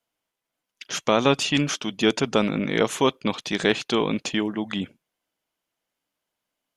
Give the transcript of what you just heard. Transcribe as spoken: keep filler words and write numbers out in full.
Spalatin studierte dann in Erfurt noch die Rechte und Theologie.